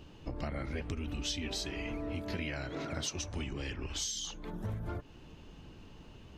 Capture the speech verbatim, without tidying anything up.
para reproducirse y criar a sus polluelos.